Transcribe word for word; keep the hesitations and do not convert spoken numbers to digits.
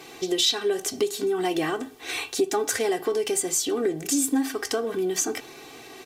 de Charlotte Béquignan-Lagarde, qui est entrée à la Cour de cassation le dix-neuf octobre mille neuf cent quatre-vingt-dix.